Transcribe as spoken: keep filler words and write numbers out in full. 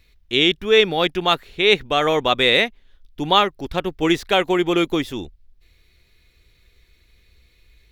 এইটোৱেই মই তোমাক শেষবাৰৰ বাবে তোমাৰ কোঠাটো পৰিষ্কাৰ কৰিবলৈ কৈছোঁ।